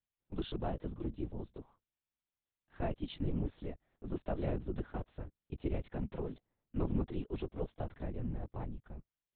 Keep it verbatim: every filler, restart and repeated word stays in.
вышибает из груди воздух. Хаотичные мысли заставляют задыхаться и терять контроль, но внутри уже просто откровенная паника.